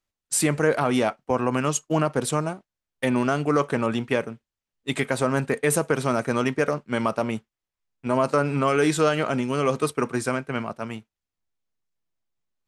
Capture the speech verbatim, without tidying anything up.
siempre había por lo menos una persona en un ángulo que no limpiaron. Y que casualmente esa persona que no limpiaron me mata a mí. No, mató, no le hizo daño a ninguno de los otros, pero precisamente me mata a mí.